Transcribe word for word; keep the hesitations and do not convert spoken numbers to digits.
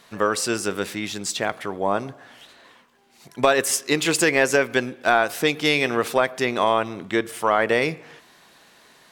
verses of Ephesians chapter one. But it's interesting as I've been uh, thinking and reflecting on Good Friday,